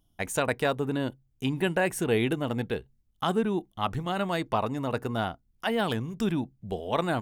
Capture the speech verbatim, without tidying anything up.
Tax അടയ്ക്കാത്തതിന് income tax raid നടന്നിട്ട് അതൊരു അഭിമാനമായി പറഞ്ഞു നടക്കുന്ന അയാൾ എന്തൊരു ബോറനാ.